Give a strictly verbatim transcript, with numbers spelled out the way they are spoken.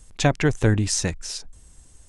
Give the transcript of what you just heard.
Chapter thirty-six.